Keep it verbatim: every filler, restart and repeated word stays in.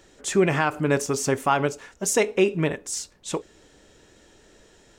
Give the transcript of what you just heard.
two and a half minutes, let's say five minutes, let's say eight minutes. So